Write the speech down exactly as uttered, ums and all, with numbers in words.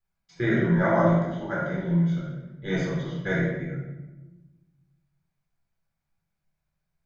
ministeeriumi avalike suhete inimese eesotsas Berit Pihl.